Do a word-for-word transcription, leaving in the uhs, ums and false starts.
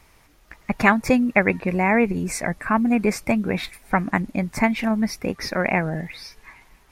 Accounting irregularities are commonly distinguished from unintentional mistakes or errors.